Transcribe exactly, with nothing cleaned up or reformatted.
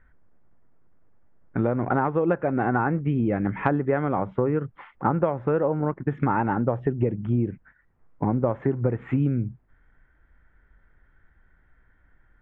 لا انا انا عاوز اقول لك، انا انا عندي يعني محل بيعمل عصاير. عنده عصاير اول مره ممكن تسمع، انا عنده عصير جرجير، وعنده عصير برسيم.